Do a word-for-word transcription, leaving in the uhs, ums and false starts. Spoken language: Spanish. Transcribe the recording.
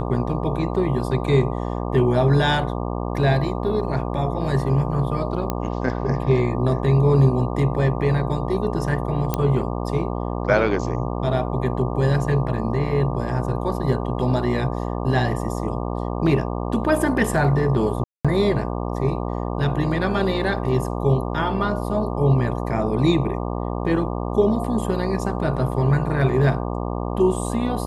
te cuento un poquito y yo sé que te voy a hablar clarito y raspado, como decimos nosotros, porque no tengo ningún tipo de pena contigo y tú sabes cómo soy yo, ¿sí? Claro Para, que sí. para porque tú puedas emprender, puedes hacer cosas, ya tú tomarías la decisión. Mira, tú puedes empezar de dos maneras, ¿sí? La primera manera es con Amazon o Mercado Libre. Pero ¿cómo funcionan esas plataformas en realidad? Tú sí o